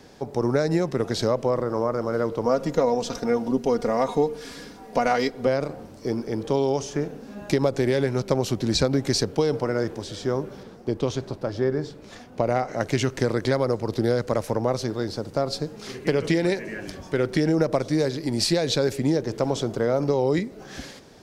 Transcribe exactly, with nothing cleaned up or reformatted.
Por un año, pero que se va a poder renovar de manera automática. Vamos a generar un grupo de trabajo para ver en, en todo O C E qué materiales no estamos utilizando y que se pueden poner a disposición de todos estos talleres para aquellos que reclaman oportunidades para formarse y reinsertarse, pero tiene, pero tiene una partida inicial ya definida que estamos entregando hoy,